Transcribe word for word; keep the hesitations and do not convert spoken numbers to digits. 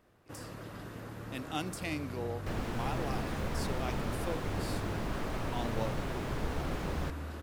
and untangle my life so I can focus on what